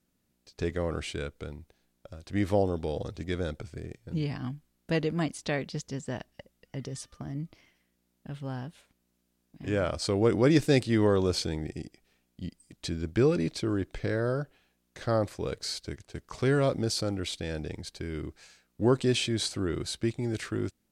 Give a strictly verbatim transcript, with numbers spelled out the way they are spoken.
to take ownership and uh, to be vulnerable and to give empathy. And yeah, but it might start just as a, a discipline of love. And yeah. So what what do you think you are listening to? To the ability to repair conflicts, to, to clear up misunderstandings, to work issues through, speaking the truth